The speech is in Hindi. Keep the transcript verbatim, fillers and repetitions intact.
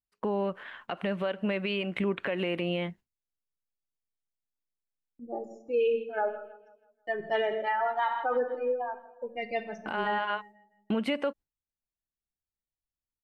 को अपने वर्क में भी इंक्लूड कर ले रही हैं। बस यही सब चलता रहता है। और आपका बताइए, आपको क्या क्या पसंद है? आ, मुझे तो